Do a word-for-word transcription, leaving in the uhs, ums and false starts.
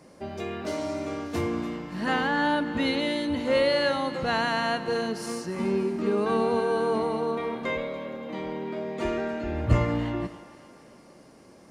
I've been held by the Savior.